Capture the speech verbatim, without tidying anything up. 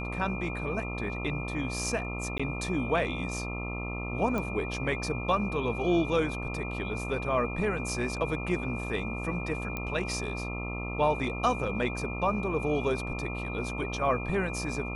can be collected into sets in two ways, one of which makes a bundle of all those particulars that are appearances of a given thing from different places, while the other makes a bundle of all those particulars which are appearances of